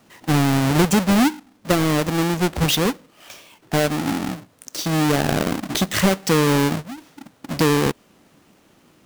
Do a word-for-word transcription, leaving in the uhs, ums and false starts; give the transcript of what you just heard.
euh, le début d'un de mes nouveaux projets euh, qui, euh, qui traite euh, de